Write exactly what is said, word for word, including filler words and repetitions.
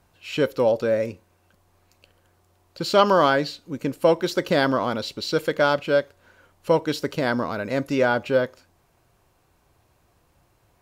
Shift Alt A. To summarize, we can focus the camera on a specific object, focus the camera on an empty object,